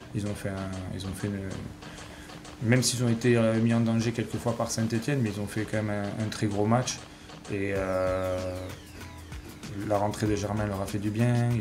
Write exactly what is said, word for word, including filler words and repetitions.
Ils ont fait, un, ils ont fait une, même s'ils ont été mis en danger quelquefois par Saint-Etienne, mais ils ont fait quand même un, un très gros match. Et euh, la rentrée de Germain leur a fait du bien.